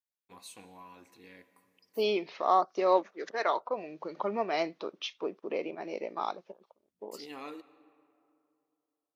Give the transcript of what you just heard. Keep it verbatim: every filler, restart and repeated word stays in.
ma sono altri, ecco. Sì, infatti, ovvio, però comunque in quel momento ci puoi pure rimanere male per alcune Sì, cose. no,